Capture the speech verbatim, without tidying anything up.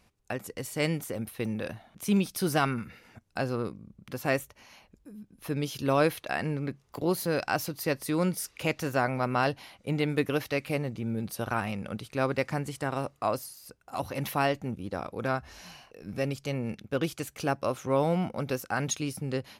als Essenz empfinde, ziemlich zusammen. Also das heißt, für mich läuft eine große Assoziationskette, sagen wir mal, in den Begriff der Kennedy-Münze rein. Und ich glaube, der kann sich daraus auch entfalten wieder. Oder wenn ich den Bericht des Club of Rome und das anschließende